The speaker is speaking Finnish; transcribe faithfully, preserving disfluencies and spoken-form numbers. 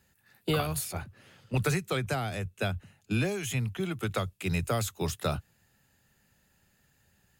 kanssa. Mutta sitten oli tämä, että löysin kylpytakkini taskusta